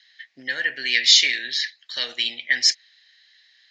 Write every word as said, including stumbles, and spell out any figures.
notably of shoes, clothing, and